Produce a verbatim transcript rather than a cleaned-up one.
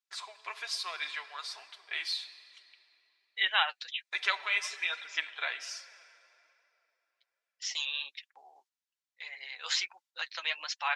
como professores de algum assunto, é isso? Exato. Tipo... que é o conhecimento que ele traz. Sim, tipo... É, eu sigo também algumas, pá